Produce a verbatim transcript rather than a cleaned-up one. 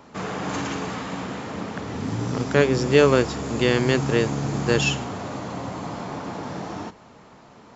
как сделать geometry dash